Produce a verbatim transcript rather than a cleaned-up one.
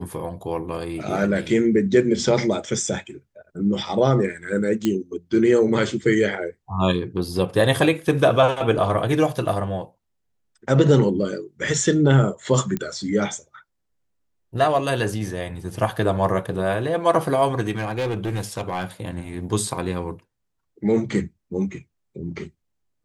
في عمق والله آه يعني. لكن بجد نفسي اطلع اتفسح كده، انه حرام يعني انا اجي ام الدنيا وما اشوف اي حاجه. هاي بالظبط، يعني خليك تبدأ بقى بالأهرام، أكيد رحت الأهرامات. ابدا والله، بحس انها فخ بتاع سياح صراحه. لا والله لذيذة يعني، تطرح كده مرة كده، اللي هي مرة في العمر دي، من عجائب الدنيا السبعة يا أخي، يعني بص عليها برضه. ممكن ممكن ممكن.